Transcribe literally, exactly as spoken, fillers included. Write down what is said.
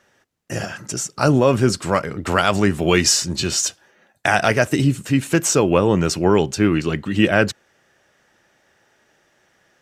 Yeah, just I love his gra- gravelly voice and just I got the, he he fits so well in this world too. He's like he adds